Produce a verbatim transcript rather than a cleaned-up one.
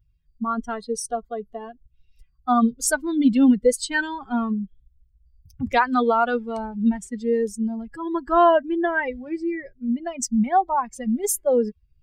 montages, stuff like that. Um, stuff I'm going to be doing with this channel, um, I've gotten a lot of uh, messages, and they're like, oh my god, Midnight, where's your Midnight's mailbox? I missed those